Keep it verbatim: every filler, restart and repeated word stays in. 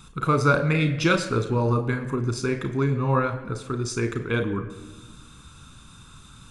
because that may just as well have been for the sake of Leonora as for the sake of Edward.